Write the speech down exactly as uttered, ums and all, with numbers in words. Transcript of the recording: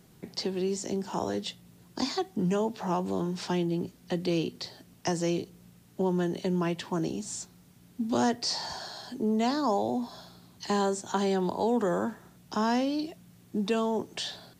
activities in college. I had no problem finding a date as a woman in my twenties. But now, as I am older, I don't